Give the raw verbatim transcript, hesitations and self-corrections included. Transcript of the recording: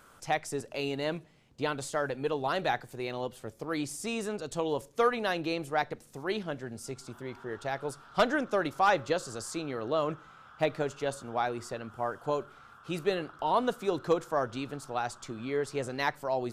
Texas A and M. Deonta started at middle linebacker for the Antelopes for three seasons, a total of thirty-nine games, racked up three hundred sixty-three career tackles, one hundred thirty-five just as a senior alone. Head coach Justin Wiley said in part, quote, "He's been an on-the-field coach for our defense the last two years. He has a knack for always